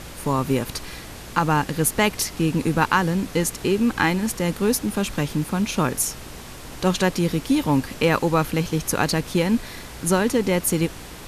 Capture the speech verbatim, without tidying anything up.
vorwirft. Aber Respekt gegenüber allen ist eben eines der größten Versprechen von Scholz. Doch statt die Regierung eher oberflächlich zu attackieren, sollte der C D U